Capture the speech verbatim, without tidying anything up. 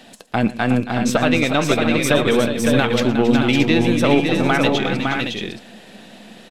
And, and, and so I think a number of them said they were natural born leaders and so managers. managers.